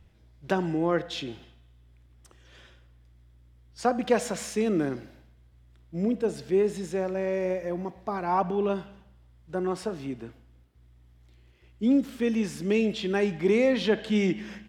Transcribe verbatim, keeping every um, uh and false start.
da morte. Sabe que essa cena, muitas vezes, ela é, é uma parábola da nossa vida. Infelizmente, na igreja que,